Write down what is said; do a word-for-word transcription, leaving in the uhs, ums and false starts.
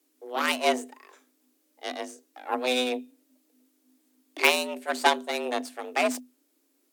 Why is that? Is, are we paying for something that's from baseball?